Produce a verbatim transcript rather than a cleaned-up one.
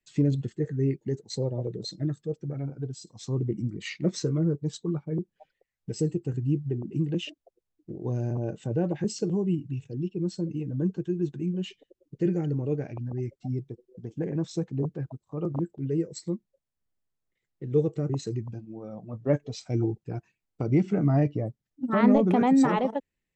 في ناس بتفتكر هي كليه اثار عربي، اصلا انا اخترت بقى ان انا ادرس اثار بالانجلش، نفس المنهج نفس كل حاجه، بس انت بتاخديه بالانجلش. و... فده بحس ان هو بي... بيخليكي مثلا ايه لما انت تدرس بالانجلش، بترجع لمراجع اجنبيه كتير، بت... بتلاقي نفسك اللي انت بتتخرج من الكليه اصلا اللغه بتاعتك كويسه جدا، و... وبراكتس حلو وبتاع، فبيفرق معاك يعني. فاللي هو عندك دلوقتي كمان بصراحه معرفة